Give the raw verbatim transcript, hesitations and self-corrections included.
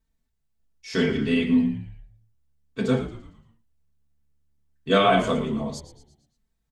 Schön gelegen. Bitte? Ja, Einfamilienhaus.